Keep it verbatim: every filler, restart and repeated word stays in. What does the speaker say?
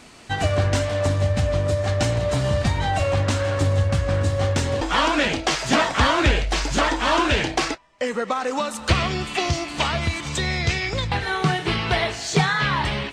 Everybody was kung fu